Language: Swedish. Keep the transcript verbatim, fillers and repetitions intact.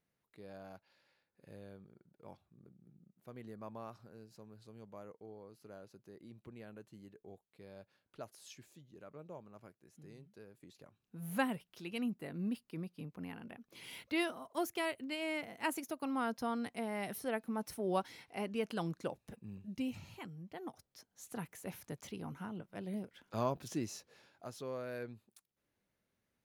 och eh, eh, ja, familjemamma eh, som, som jobbar och sådär, så att det är imponerande tid och eh, plats tjugofyra bland damerna faktiskt. Det är mm. inte fyska. Verkligen inte. Mycket, mycket imponerande. Du, Oskar, Asics Stockholm Marathon eh, fyra komma två, eh, det är ett långt lopp. Mm. Det händer något strax efter tre och en halv, eller hur? Ja, precis. Alltså... Eh,